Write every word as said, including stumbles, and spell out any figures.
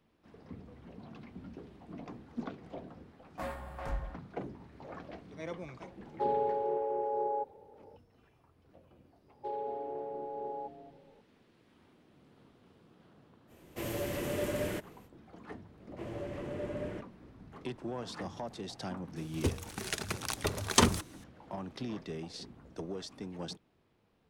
May rabong ka. It was the hottest time of the year. On clear days, the worst thing was